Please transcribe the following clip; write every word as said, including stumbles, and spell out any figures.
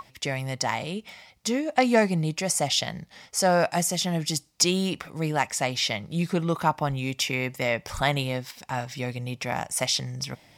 during the day, do a yoga nidra session. So a session of just deep relaxation. You could look up on YouTube. There are plenty of, of yoga nidra sessions.